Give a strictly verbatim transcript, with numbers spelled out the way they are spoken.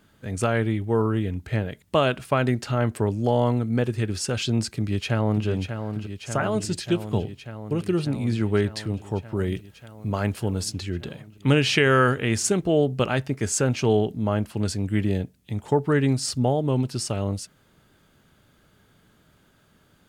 anxiety, worry, and panic. But finding time for long meditative sessions can be a challenge, and challenge, challenge, silence is too difficult. What if there was an easier way to incorporate mindfulness into your day? I'm going to share a simple, but I think essential mindfulness ingredient, incorporating small moments of silence.